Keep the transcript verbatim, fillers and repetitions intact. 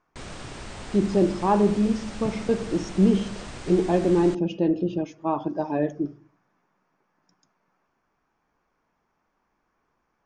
Die zentrale Dienstvorschrift ist nicht in allgemeinverständlicher Sprache gehalten.